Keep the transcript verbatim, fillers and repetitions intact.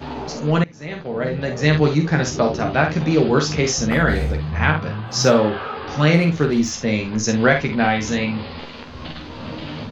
Just one example, right? And the example you kind of spelt out, that could be a worst case scenario that can happen. So planning for these things and recognizing